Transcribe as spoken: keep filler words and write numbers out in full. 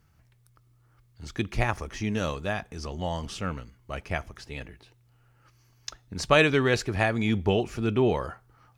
As good Catholics, you know that is a long sermon by Catholic standards. In spite of the risk of having you bolt for the door,